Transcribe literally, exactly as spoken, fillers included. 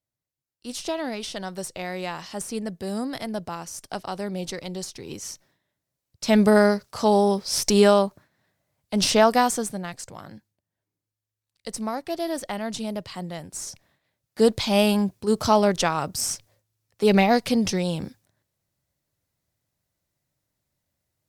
Each generation of this area has seen the boom and the bust of other major industries. Timber, coal, steel, and shale gas is the next one. It's marketed as energy independence, good-paying, blue-collar jobs, the American dream.